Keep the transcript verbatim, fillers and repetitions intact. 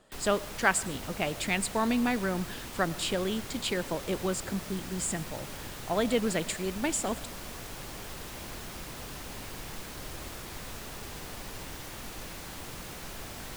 So trust me, okay, transforming my room from chilly to cheerful, it was completely simple. All I did was I treated myself to